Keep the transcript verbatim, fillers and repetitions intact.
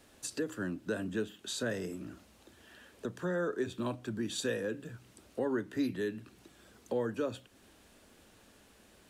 It's different than just saying. The prayer is not to be said or repeated or just